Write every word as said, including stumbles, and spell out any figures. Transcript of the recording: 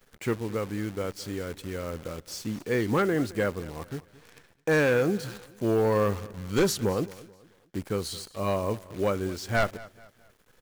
w w w dot c i t r dot c a. My name's Gavin Walker, and for this month, because of what is happening